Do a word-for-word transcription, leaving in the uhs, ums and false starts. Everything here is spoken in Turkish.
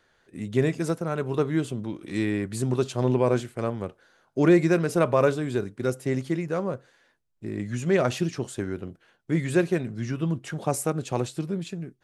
E, Genellikle zaten hani burada biliyorsun bu e, bizim burada Çanılı Barajı falan var. Oraya gider mesela barajda yüzerdik. Biraz tehlikeliydi ama e, yüzmeyi aşırı çok seviyordum. Ve yüzerken vücudumun tüm kaslarını çalıştırdığım için